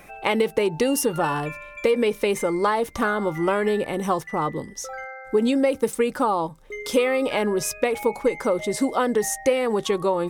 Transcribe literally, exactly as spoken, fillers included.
And if they do survive, they may face a lifetime of learning and health problems. When you make the free call, caring and respectful Quit coaches who understand what you're going